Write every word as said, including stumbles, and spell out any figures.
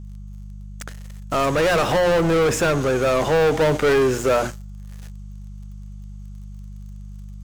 Um, I got a whole new assembly. The whole bumper is uh,